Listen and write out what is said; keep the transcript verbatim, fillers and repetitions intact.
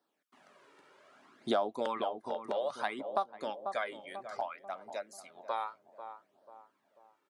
有個老婆婆喺北角繼園臺等緊小巴